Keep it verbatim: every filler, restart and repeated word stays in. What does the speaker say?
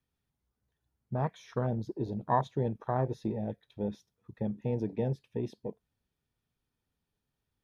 Max Schrems is an Austrian privacy activist who campaigns against Facebook.